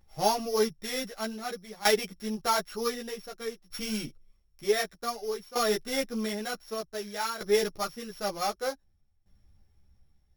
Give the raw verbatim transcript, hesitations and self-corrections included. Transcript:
हम ओहि तेज अन्हर बिहाड़िक चिंता छोड़ि नहि सकैत छी, किएक तऽ ओहिसँ एतेक मेहनतसँ तैयार भेल फसिल सभक